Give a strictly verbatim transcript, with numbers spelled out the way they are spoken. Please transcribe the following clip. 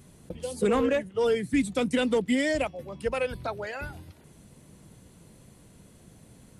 ¿Su nombre? Los, los edificios están tirando piedras, pues, ¿qué para esta weá?